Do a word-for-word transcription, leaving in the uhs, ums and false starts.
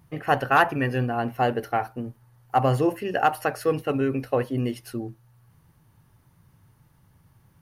den quadratdimensionalen Fall betrachten, aber so viel Abstraktionsvermögen traue ich Ihnen nicht zu.